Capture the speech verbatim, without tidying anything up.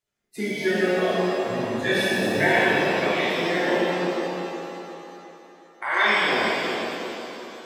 Teacher, just now.